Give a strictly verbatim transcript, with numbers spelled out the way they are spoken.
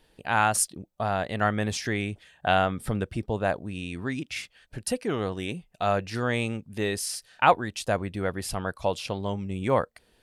asked uh, in our ministry um, from the people that we reach, particularly uh, during this outreach that we do every summer called Shalom New York.